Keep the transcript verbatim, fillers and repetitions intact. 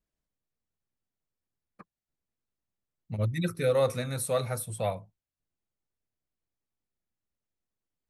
ما هو اديني اختيارات لان السؤال حاسه صعب.